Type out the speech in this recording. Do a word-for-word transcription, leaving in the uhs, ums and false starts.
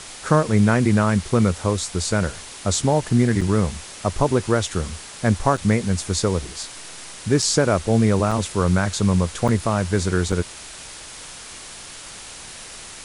Currently ninety-nine Plymouth hosts the center, a small community room, a public restroom, and park maintenance facilities. This setup only allows for a maximum of twenty-five visitors at a